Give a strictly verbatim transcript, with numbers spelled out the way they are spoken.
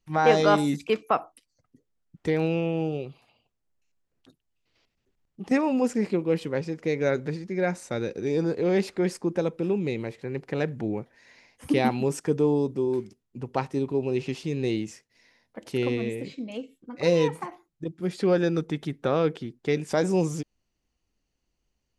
Eu gosto de Mas K-pop. tem um. Tem uma música que eu gosto bastante, que é engra- bastante engraçada. Eu, não- eu acho que eu escuto ela pelo meme, acho que não é nem porque ela é boa. Que é a música do, do, do Partido Comunista Chinês. Partido Comunista Que Chinês. Não é. É. conheço essa. Depois tu olha no TikTok, que eles fazem uns